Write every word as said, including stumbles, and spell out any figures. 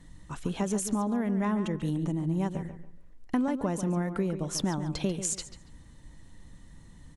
Coffee has a smaller and rounder bean than any other, and likewise a more agreeable smell and taste.